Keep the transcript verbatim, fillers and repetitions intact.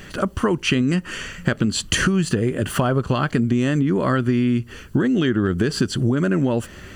approaching. Happens Tuesday at five o'clock. And Deanne, you are the ringleader of this. It's Women in Wealth.